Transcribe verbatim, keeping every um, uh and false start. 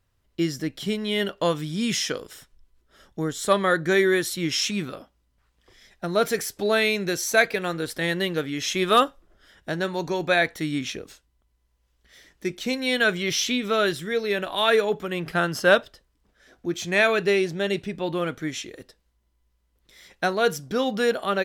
is the kinyan of Yishuv, or some are geiris yeshiva. And let's explain the second understanding of yeshiva, and then we'll go back to Yishuv. The kinyan of yeshiva is really an eye-opening concept, which nowadays many people don't appreciate. And let's build it on a